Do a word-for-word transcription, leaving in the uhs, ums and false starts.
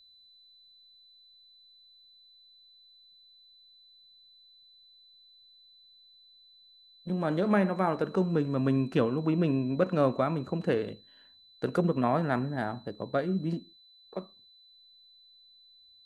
Nhưng mà nhỡ may nó vào tấn công mình mà mình kiểu lúc ấy mình bất ngờ quá, mình không thể tấn công được nó thì làm thế nào, phải có bẫy ví có.